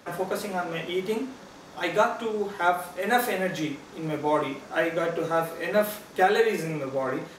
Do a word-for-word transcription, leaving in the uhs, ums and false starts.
Focusing on my eating, I got to have enough energy in my body. I got to have enough calories in my body.